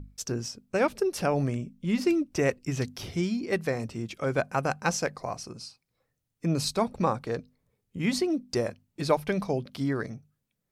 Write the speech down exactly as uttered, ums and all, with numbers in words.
They often tell me using debt is a key advantage over other asset classes. In the stock market, using debt is often called gearing.